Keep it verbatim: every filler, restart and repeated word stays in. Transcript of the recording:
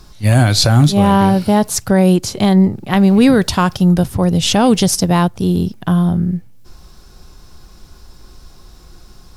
Yeah, it sounds yeah, like it. Yeah, that's great. And I mean, we were talking before the show just about the um,